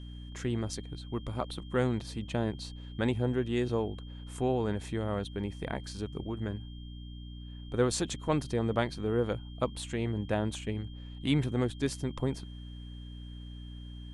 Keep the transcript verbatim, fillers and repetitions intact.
Tree massacres would perhaps have grown to see giants, many hundred years old, fall in a few hours beneath the axes of the woodmen. But there was such a quantity on the banks of the river, upstream and downstream, even to the most distant points of